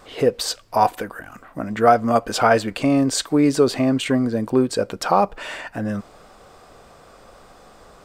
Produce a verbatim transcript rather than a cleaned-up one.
hips off the ground. We're going to drive them up as high as we can, squeeze those hamstrings and glutes at the top, and then